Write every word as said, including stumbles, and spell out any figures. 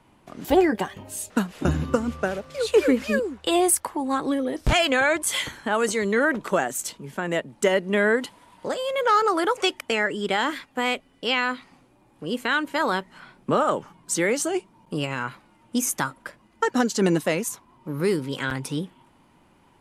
Finger guns. She really is cool, Aunt Lilith. Hey, nerds. How was your nerd quest? You find that dead nerd? Laying it on a little thick there, Ida. But, yeah, we found Philip. Whoa, seriously? Yeah, he's stuck. I punched him in the face. Groovy, Auntie.